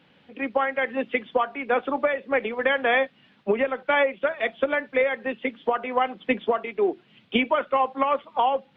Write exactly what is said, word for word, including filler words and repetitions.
Entry point at this six forty, दस रुपए इसमें डिविडेंड है, मुझे लगता है it's excellent play at this six forty one, six forty two. Keep a stop loss of